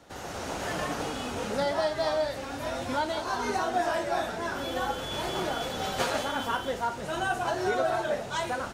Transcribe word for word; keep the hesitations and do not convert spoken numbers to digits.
Wait, wait, wait, wait. Gimana? Sana, sana, satu, satu. Sana, satu. Sana.